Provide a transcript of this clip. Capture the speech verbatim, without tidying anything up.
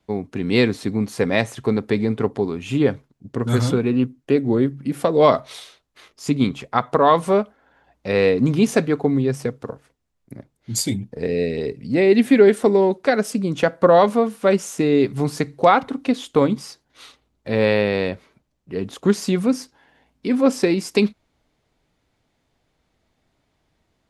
o primeiro, segundo semestre, quando eu peguei antropologia, o professor Aham. ele pegou e, e falou, ó, seguinte, a prova, é, ninguém sabia como ia ser a prova, né? Sim. É, e aí ele virou e falou, cara, seguinte, a prova vai ser, vão ser quatro questões é, é, discursivas e vocês têm